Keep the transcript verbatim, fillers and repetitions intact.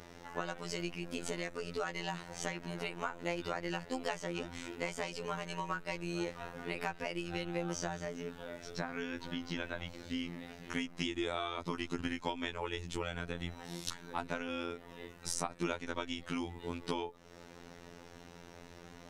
Walaupun saya dikritik, saya apa, itu adalah saya punya trademark dan itu adalah tugas saya, dan saya cuma hanya memakai di red carpet di event-event besar saja. Secara terperinci lah tadi dikritik dia atau diberi komen oleh Jolana tadi, antara satulah kita bagi clue untuk